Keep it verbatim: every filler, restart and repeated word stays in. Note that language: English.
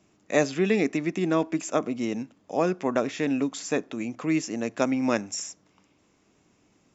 As drilling activity now picks up again, oil production looks set to increase in the coming months.